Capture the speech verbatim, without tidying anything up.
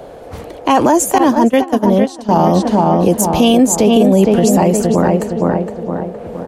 At less than a hundredth of an inch tall, it's painstakingly precise work.